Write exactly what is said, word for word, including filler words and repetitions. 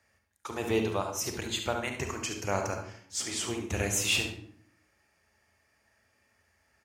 Come vedova si è principalmente concentrata sui suoi interessi scientifici.